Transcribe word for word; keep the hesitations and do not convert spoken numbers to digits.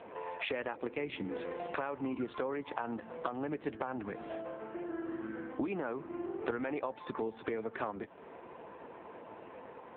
shared applications, cloud media storage, and unlimited bandwidth. We know there are many obstacles to be overcome.